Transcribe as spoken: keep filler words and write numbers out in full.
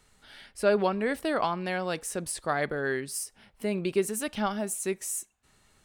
So I wonder if they're on their like subscribers thing, because this account has six